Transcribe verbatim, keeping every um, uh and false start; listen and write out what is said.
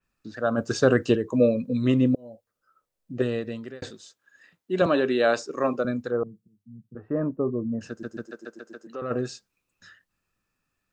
Generalmente se requiere como un, un mínimo de, de ingresos. Y la mayoría rondan entre dos mil trescientos, dos mil setecientos dólares.